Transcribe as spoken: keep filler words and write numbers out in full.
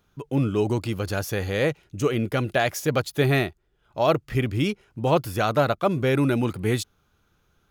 ان لوگوں کی وجہ سے ہے جو انکم ٹیکس سے بچتے ہیں اور پھر بھی بہت زیادہ رقم بیرون ملک بھیج